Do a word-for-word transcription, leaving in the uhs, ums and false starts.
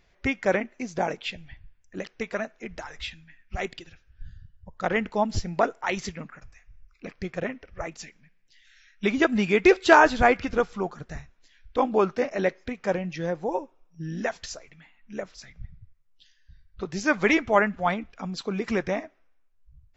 Electric current इस direction में, electric current इस डायरेक्शन में, राइट की तरफ, और करंट को हम सिंबल आई से डिनोट करते हैं, इलेक्ट्रिक करंट राइट साइड में। लेकिन जब निगेटिव चार्ज राइट की तरफ फ्लो करता है तो हम बोलते हैं इलेक्ट्रिक करंट जो है वो लेफ्ट साइड में, लेफ्ट साइड में। तो this is a very important point, हम इसको लिख लेते हैं।